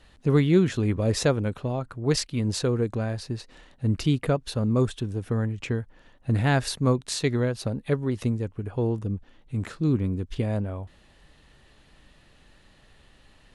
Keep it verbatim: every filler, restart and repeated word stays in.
There were usually, by seven o'clock, whiskey and soda glasses and teacups on most of the furniture, and half-smoked cigarettes on everything that would hold them, including the piano.